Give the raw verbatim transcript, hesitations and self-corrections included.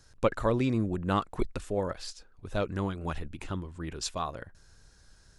But Carlini would not quit the forest without knowing what had become of Rita's father.